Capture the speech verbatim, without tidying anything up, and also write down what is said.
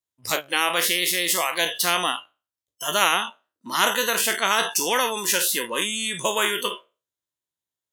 भग्नावशेषेषु आगच्छाम तदा मार्गदर्शकः चोळवंशस्य वैभवयुतं